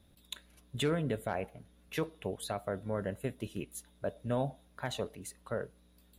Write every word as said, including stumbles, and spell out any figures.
During the fighting, "Chukto" suffered more than fifty hits, but no casualties occurred.